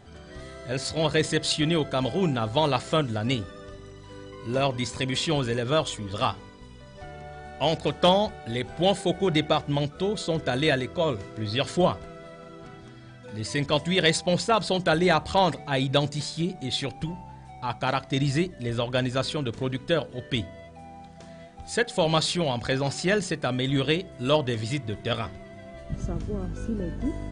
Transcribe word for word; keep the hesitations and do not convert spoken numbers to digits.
Elles seront réceptionnées au Cameroun avant la fin de l'année. Leur distribution aux éleveurs suivra. Entre-temps, les points focaux départementaux sont allés à l'école plusieurs fois. Les cinquante-huit responsables sont allés apprendre à identifier et surtout à caractériser les organisations de producteurs au pays. Cette formation en présentiel s'est améliorée lors des visites de terrain. Savoir si les groupes